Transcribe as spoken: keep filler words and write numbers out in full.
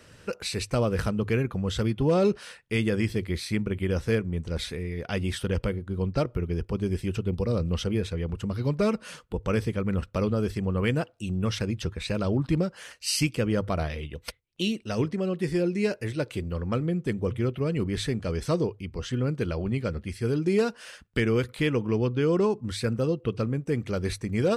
Se estaba dejando querer, como es habitual. Ella dice que siempre quiere hacer mientras eh, haya historias para que, que contar, pero que después de dieciocho temporadas no sabía si había mucho más que contar. Pues parece que al menos para una decimonovena, y no se ha dicho que sea la última, sí que había para ello. Y la última noticia del día es la que normalmente en cualquier otro año hubiese encabezado, y posiblemente la única noticia del día, pero es que los Globos de Oro se han dado totalmente en clandestinidad.